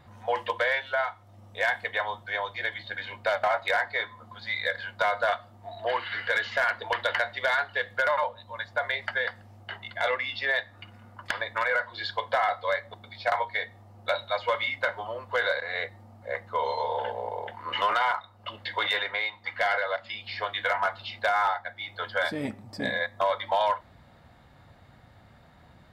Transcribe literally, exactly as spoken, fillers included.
molto bella e anche abbiamo, dobbiamo dire, visto i risultati, anche così è risultata molto interessante, molto accattivante, però onestamente all'origine non, è, non era così scontato, ecco, diciamo che la, la sua vita comunque è, ecco, non ha tutti quegli elementi cari alla fiction, di drammaticità, capito? Cioè, sì, sì. Eh, no, di morte.